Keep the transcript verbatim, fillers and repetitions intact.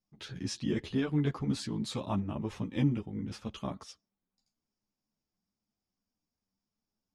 Ist die Erklärung der Kommission zur Annahme von Änderungen des Vertrags.